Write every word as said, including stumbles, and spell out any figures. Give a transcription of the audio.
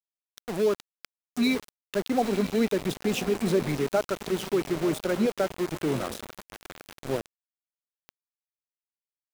Вот. И таким образом будет обеспечено изобилие. Так, как происходит в любой стране, так будет и у нас. Вот.